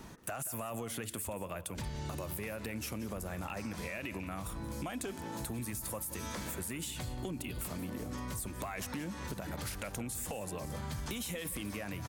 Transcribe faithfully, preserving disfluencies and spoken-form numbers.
Das war wohl schlechte Vorbereitung. Aber wer denkt schon über seine eigene Beerdigung nach? Mein Tipp, tun Sie es trotzdem. Für sich und Ihre Familie. Zum Beispiel mit einer Bestattungsvorsorge. Ich helfe Ihnen gerne